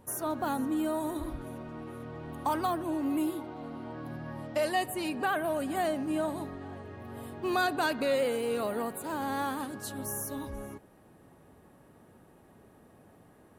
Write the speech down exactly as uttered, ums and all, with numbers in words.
sọ́ba mi o ọlọ́run mi elétí ìgbàrò òye mi o má gbàgbé ọ̀rọ̀ tá a jọ sọ.